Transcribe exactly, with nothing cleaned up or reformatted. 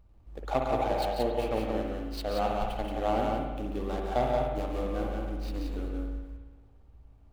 The couple has four children, Sarah Chandran, Indulekha, Yamuna, and Sindhu.